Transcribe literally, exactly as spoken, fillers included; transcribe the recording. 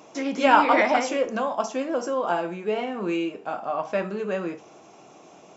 ya Aus~ Australia no Australia also uh we went with uh our family went with